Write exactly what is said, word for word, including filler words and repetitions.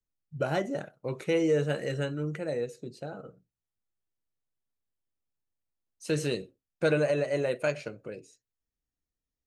Vaya, ok, esa, esa nunca la había escuchado. Sí, sí, pero el, el, el live action, pues.